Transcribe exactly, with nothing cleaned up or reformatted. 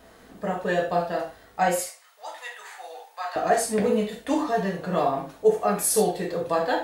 prepare butter ice. What we do for butter ice, we will need two hundred grams of unsalted butter.